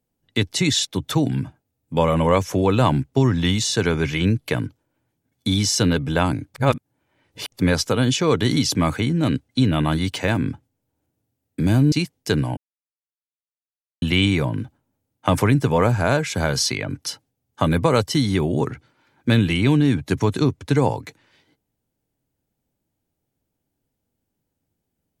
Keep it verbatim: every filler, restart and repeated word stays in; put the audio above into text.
är tyst och tom. Bara några få lampor lyser över rinken. Isen är blank. Mästaren körde ismaskinen innan han gick hem. Men sitter någon? Leon. Han får inte vara här så här sent. Han är bara tio år, men Leon är ute på ett uppdrag.